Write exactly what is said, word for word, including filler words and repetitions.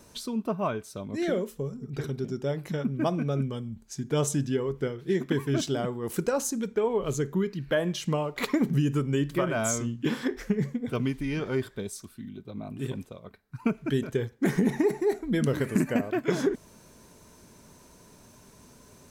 so unterhaltsam. Okay? Ja, voll. Und da könnt ihr denken, Mann, Mann, Mann, sind das Idioten. Ich bin viel schlauer. Für das sind wir da. Also eine gute Benchmark wieder nicht genau. weit sein. Damit ihr euch besser fühlt am Ende ja. des Tages. Bitte. Wir machen das gerne.